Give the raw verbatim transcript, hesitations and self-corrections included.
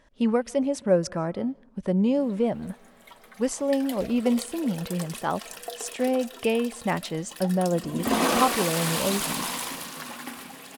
He works in his rose garden with a new vim, whistling or even singing to himself stray gay snatches of melodies popular in the eighties.